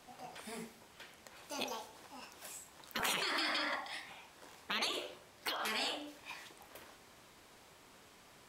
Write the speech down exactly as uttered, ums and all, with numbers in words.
Okay. Ready? Go. Ready?